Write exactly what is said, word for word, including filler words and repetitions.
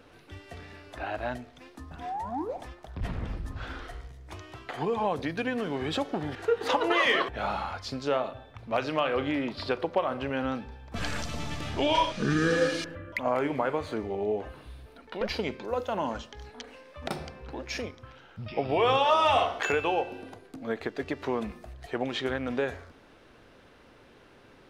따란. 뭐야, 니들이는 이거 왜 자꾸 삼리? 야, 진짜 마지막 여기 진짜 똑바로 앉으면은. 우와! 아, 이거 많이 봤어 이거. 뿔충이 뿔났잖아. 뿔충이. 어, 뭐야! 그래도 이렇게 뜻깊은 개봉식을 했는데